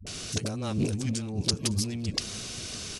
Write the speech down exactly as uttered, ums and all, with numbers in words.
Детонатор выдвинул этот знаменитый